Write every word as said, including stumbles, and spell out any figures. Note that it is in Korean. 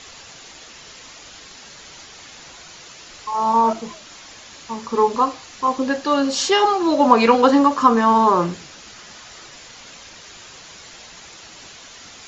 아, 그- 아, 그런가? 아, 근데 또 시험 보고 막 이런 거 생각하면